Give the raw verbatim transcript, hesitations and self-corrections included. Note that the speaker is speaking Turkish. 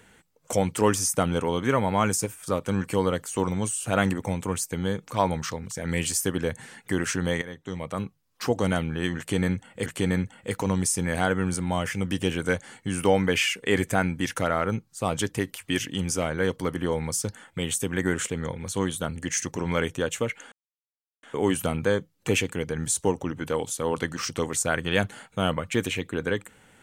kontrol sistemleri olabilir ama maalesef zaten ülke olarak sorunumuz herhangi bir kontrol sistemi kalmamış olması. Yani mecliste bile görüşülmeye gerek duymadan çok önemli ülkenin ülkenin ekonomisini, her birimizin maaşını bir gecede yüzde on beş eriten bir kararın sadece tek bir imzayla yapılabiliyor olması, mecliste bile görüşülemiyor olması. O yüzden güçlü kurumlara ihtiyaç var. O yüzden de teşekkür ederim. Bir spor kulübü de olsa orada güçlü tavır sergileyen Fenerbahçe'ye teşekkür ederek